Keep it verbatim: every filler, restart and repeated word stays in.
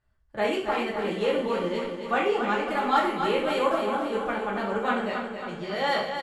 ரயில் பயணத்துல ஏறும்போது வழியை மறைக்கிற மாதிரி வேர்வையோட உணவு விற்பனை பண்ண வருவானுங்க.